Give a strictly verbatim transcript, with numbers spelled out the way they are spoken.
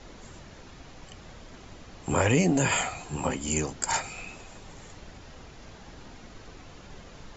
Марина Могилка.